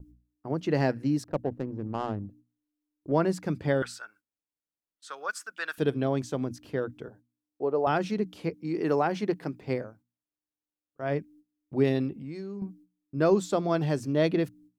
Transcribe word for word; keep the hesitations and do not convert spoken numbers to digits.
I want you to have these couple things in mind. One is comparison. So what's the benefit of knowing someone's character? Well, it allows you to it allows you to compare, right? When you know someone has negative